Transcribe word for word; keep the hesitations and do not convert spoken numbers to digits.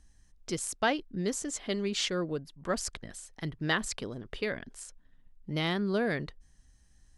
Despite Missus Henry Sherwood's brusqueness and masculine appearance, Nan learned